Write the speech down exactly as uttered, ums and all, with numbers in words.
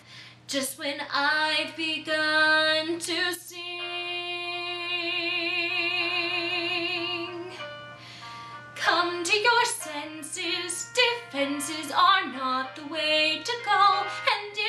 just when I've begun to sing. Come to your senses, defenses are not the way to go, and